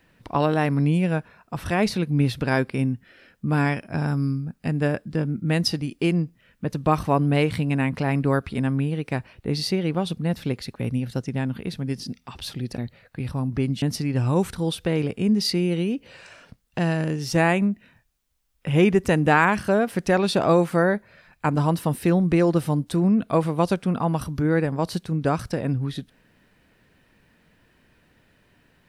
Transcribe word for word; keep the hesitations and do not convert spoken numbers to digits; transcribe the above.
op allerlei manieren afgrijselijk misbruik in. Maar um, en de, de mensen die in met de Bhagwan meegingen naar een klein dorpje in Amerika. Deze serie was op Netflix. Ik weet niet of dat die daar nog is, maar dit is een absoluut. Daar kun je gewoon bingen. Mensen die de hoofdrol spelen in de serie uh, zijn heden ten dagen, vertellen ze over, aan de hand van filmbeelden van toen, over wat er toen allemaal gebeurde en wat ze toen dachten en hoe ze...